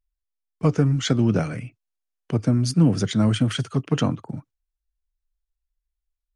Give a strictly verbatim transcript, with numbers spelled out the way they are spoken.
Potem szedł dalej. Potem znów zaczynało się wszystko od początku.